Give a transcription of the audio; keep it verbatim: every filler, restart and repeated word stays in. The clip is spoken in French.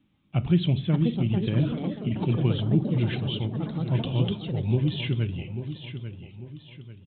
Après son service militaire, il compose beaucoup de chansons, entre autres pour Maurice Chevalier.